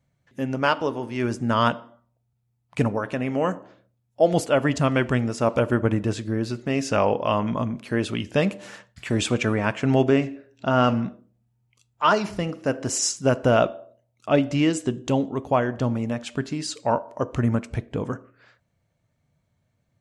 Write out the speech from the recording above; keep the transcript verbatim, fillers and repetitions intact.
And the map level view is not going to work anymore. Almost every time I bring this up, everybody disagrees with me. So um, I'm curious what you think. I'm curious what your reaction will be. Um, I think that this that the ideas that don't require domain expertise are are pretty much picked over.